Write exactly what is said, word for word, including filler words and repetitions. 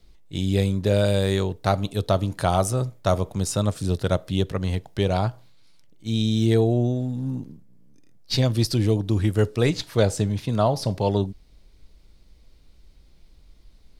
E ainda eu tava, eu tava em casa, tava começando a fisioterapia para me recuperar. E eu tinha visto o jogo do River Plate, que foi a semifinal. São Paulo